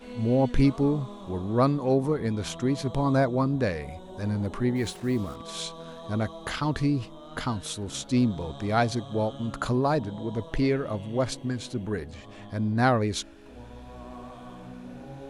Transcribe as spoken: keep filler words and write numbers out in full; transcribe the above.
More people were run over in the streets upon that one day than in the previous three months, and a county council steamboat, the Isaac Walton, collided with the pier of Westminster Bridge and narrowly